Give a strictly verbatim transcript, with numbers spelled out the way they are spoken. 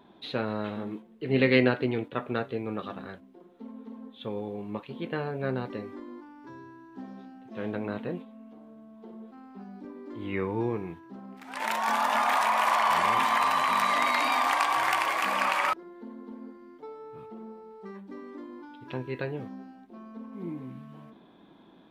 sa inilagay natin yung trap natin nung nakaraan. So, makikita nga natin. Turn lang natin. Yun. Kitang-kita nyo.